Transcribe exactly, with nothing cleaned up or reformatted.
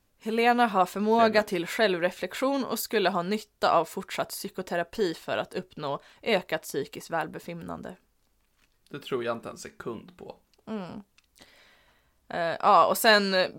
Helena har förmåga till självreflektion och skulle ha nytta av fortsatt psykoterapi för att uppnå ökat psykiskt välbefinnande. Det tror jag inte en sekund på. Mm. Uh, ja, och sen